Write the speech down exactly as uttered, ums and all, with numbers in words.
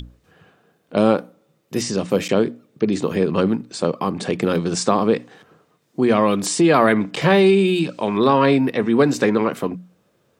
Uh, this is our first show. Billy's not here at the moment, so I'm taking over the start of it. We are on C R M K online every Wednesday night from